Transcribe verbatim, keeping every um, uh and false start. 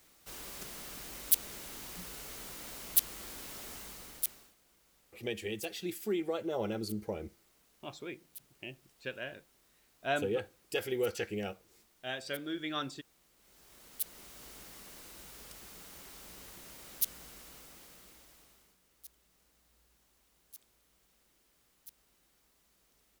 Documentary. It's actually free right now on Amazon Prime. Oh, sweet. Okay, check that out. Um, so yeah, definitely worth checking out. Uh, so moving on to